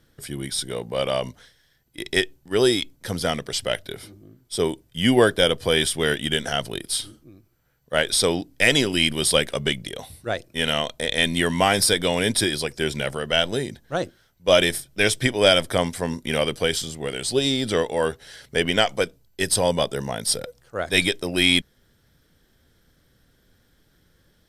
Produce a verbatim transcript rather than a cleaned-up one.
a few weeks ago, but um, it really comes down to perspective. Mm-hmm. So you worked at a place where you didn't have leads, mm-hmm. right? So any lead was like a big deal, right? You know, and your mindset going into it is like there's never a bad lead, right? But if there's people that have come from, you know, other places where there's leads or, or maybe not, but it's all about their mindset. Correct. They get the lead.